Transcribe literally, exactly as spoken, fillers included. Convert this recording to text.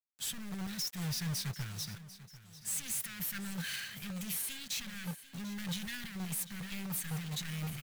sono rimasti senza casa. Sì, Stefano, è difficile immaginare un'esperienza del genere.